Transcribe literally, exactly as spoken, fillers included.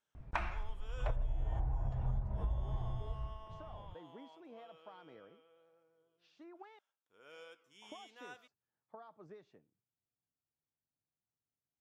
So, they recently had a primary. She wins, crushes her opposition.